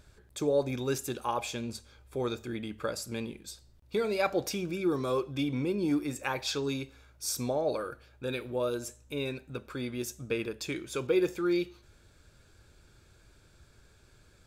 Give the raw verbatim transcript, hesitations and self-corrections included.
to all the listed options for the three D press menus. Here on the Apple T V remote, the menu is actually smaller than it was in the previous Beta two. So Beta three,